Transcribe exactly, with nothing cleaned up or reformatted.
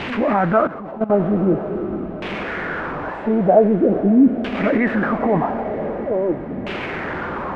وأعضاء الحكومة الجديد. السيد عزيز أخي رئيس الحكومة